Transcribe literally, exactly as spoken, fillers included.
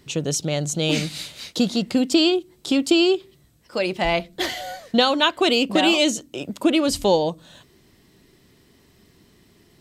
this man's name. Kiki Kuti? Cutie? Kwity Paye. No, not Kwity. Kwity no. is Kwity was full.